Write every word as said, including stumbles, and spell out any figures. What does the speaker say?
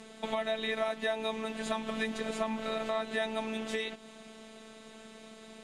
రాజ్యాంగం నుంచి సంప్రదించిన సంప్రదాయ రాజ్యాంగం నుంచి